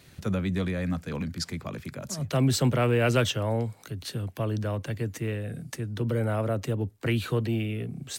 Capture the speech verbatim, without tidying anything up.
teda videli aj na tej olympijskej kvalifikácii. A tam by som práve ja začal, keď Pali dal také tie, tie dobré návraty alebo príchody z